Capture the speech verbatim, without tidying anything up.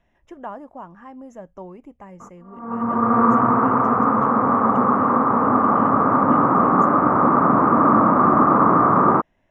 Trước đó thì khoảng hai mươi giờ tối thì tài xế Nguyễn Bá Đức sinh năm một nghìn chín trăm chín mươi trú tại Hưng Nguyên, Nghệ An đã điều khiển xe